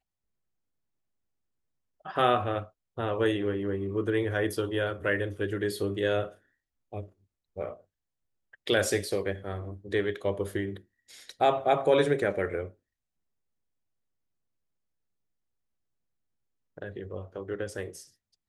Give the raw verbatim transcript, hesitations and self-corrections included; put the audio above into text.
हाँ हाँ हाँ, वही वही वही वुदरिंग हाइट्स हो गया, प्राइड एंड प्रेजुडिस हो गया। आप क्लासिक्स हो गए, हाँ, डेविड कॉपरफील्ड। आप आप कॉलेज में क्या पढ़ रहे हो? अरे वाह, कंप्यूटर साइंस।